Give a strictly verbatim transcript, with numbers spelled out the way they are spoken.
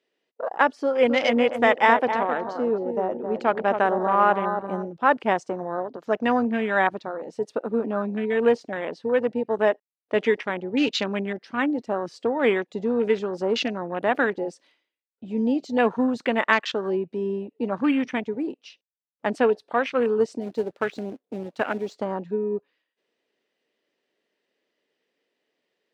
Absolutely, and and it's that avatar too that we talk about that a lot in, in the podcasting world of like knowing who your avatar is. It's who knowing who your listener is. Who are the people that that you're trying to reach? And when you're trying to tell a story or to do a visualization or whatever it is, you need to know who's going to actually be, you know, who you're trying to reach. And so it's partially listening to the person, you know, to understand who